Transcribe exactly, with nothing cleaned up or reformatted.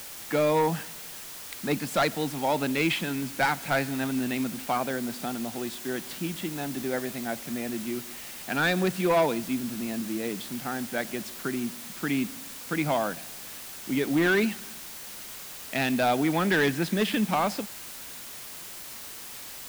Go, make disciples of all the nations, baptizing them in the name of the Father and the Son and the Holy Spirit, teaching them to do everything I've commanded you. And I am with you always, even to the end of the age. Sometimes that gets pretty, pretty, pretty hard. We get weary, and uh, we wonder, is this mission possible?